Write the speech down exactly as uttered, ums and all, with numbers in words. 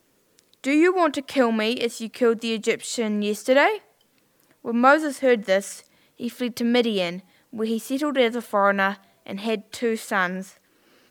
Do you want to kill me as you killed the Egyptian yesterday?" When Moses heard this, he fled to Midian, where he settled as a foreigner and had two sons.